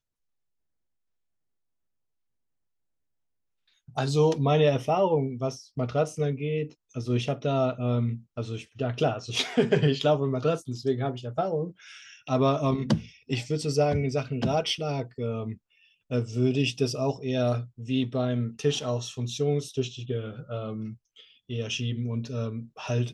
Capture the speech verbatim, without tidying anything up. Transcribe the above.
Also meine Erfahrung, was Matratzen angeht, also ich habe da, ähm, also ich, ja klar, also ich, ich schlafe mit Matratzen, deswegen habe ich Erfahrung. Aber ähm, ich würde so sagen, in Sachen Ratschlag ähm, äh, würde ich das auch eher wie beim Tisch aufs Funktionstüchtige ähm, eher schieben und ähm, halt